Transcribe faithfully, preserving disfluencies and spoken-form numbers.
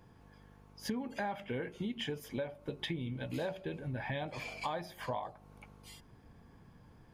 Soon after, Nietzsche left the team and left it in the hands of IceFrog.